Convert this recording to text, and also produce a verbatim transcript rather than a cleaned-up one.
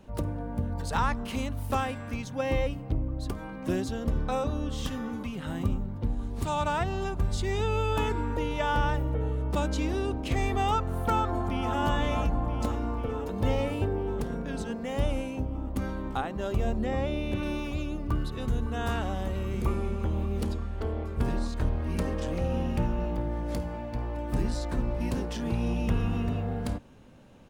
'Cause I can't fight these waves, there's an ocean behind. Thought I looked you in the eye, but you came up from behind. A name is a name, I know your name's in the night. This could be the dream, this could be the dream.